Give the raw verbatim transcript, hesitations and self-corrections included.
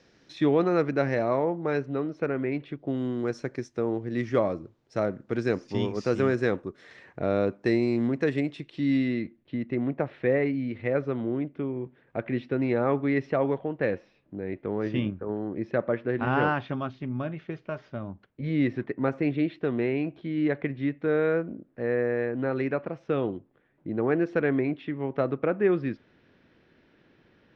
Funciona na vida real, mas não necessariamente com essa questão religiosa, sabe? Por exemplo, vou Sim, vou trazer um sim. exemplo. Ah, tem muita gente que, que tem muita fé e reza muito, acreditando em algo, e esse algo acontece, né? Então, a gen- Sim. então isso é a parte da religião. Ah, chama-se manifestação. Isso, te- mas tem gente também que acredita é, na lei da atração. E não é necessariamente voltado para Deus isso.